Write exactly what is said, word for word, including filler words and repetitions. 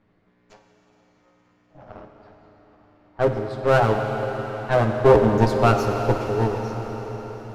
How to describe how important this class of culture is.